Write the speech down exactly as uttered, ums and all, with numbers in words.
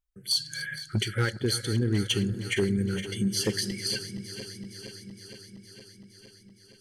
which practiced in the region during the nineteen sixties.